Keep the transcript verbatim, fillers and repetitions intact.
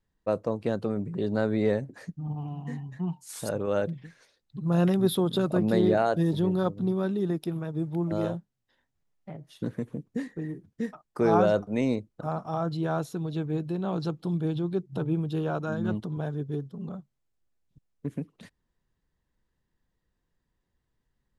बताता हूँ क्या, तुम्हें भेजना भी है हम्म, हर बार। मैंने भी सोचा था अब मैं कि याद से भेजूंगा अपनी भेजूंगा। वाली, लेकिन मैं भी भूल गया। हाँ। तो ये कोई आज, बात नहीं। हाँ आज याद से मुझे भेज देना, और जब तुम भेजोगे तभी मुझे याद आएगा, हम्म। तो मैं भी भेज दूंगा।